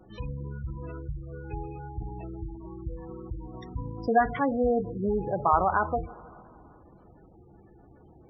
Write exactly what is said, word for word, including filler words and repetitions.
So that's how you would use a bottle applicator.